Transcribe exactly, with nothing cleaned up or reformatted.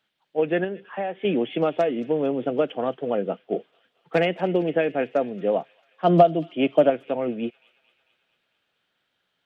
어제는 하야시 요시마사 일본 외무상과 전화통화를 갖고 북한의 탄도미사일 발사 문제와 한반도 비핵화 달성을 위해